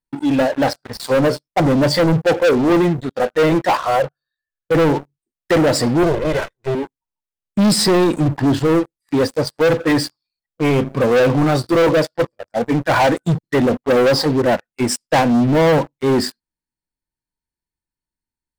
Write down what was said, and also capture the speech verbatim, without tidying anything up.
y la, las personas también me hacían un poco de bullying, yo traté de encajar, pero te lo aseguro, mira, yo hice incluso fiestas fuertes, eh, probé algunas drogas por tratar de encajar y te lo puedo asegurar, esta no es